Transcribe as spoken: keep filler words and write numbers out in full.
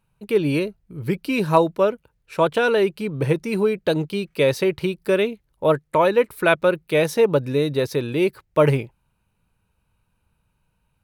के लिए विकीहाउ पर शौचालय की बहती हुई टंकी कैसे ठीक करें और टॉयलेट फ़्लैपर कैसे बदलें जैसे लेख पढ़ें।